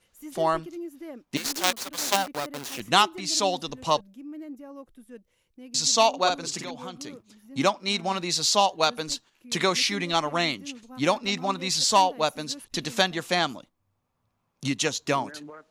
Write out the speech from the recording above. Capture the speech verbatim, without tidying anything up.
form, these types of assault weapons should not be sold to the public. These assault weapons to go hunting. You don't need one of these assault weapons to go shooting on a range. You don't need one of these assault weapons to defend your family. You just don't.